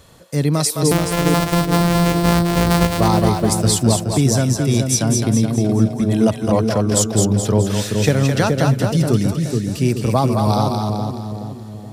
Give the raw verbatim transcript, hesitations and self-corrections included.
è rimasto pare questa sua pesantezza anche nei colpi, nell'approccio allo scontro. C'erano già tanti titoli che provavano a